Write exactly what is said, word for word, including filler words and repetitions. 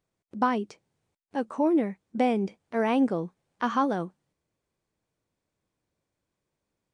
Bite. A corner, bend, or angle, a hollow.